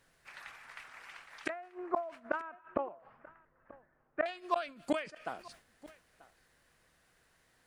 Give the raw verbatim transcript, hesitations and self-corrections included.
Tengo datos, tengo encuestas.